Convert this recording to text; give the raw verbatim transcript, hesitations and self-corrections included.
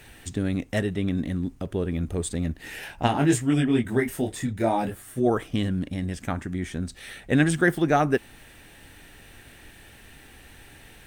doing editing and, and uploading and posting, and uh, I'm just really really grateful to God for him and his contributions, and I'm just grateful to God that